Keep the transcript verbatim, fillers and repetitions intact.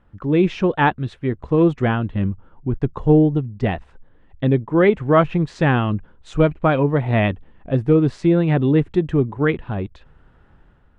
glacial atmosphere closed round him with the cold of death, and a great rushing sound swept by overhead as though the ceiling had lifted to a great height.